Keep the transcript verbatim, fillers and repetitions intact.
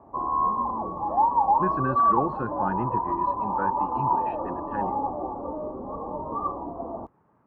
Listeners could also find interviews in both the English and Italian.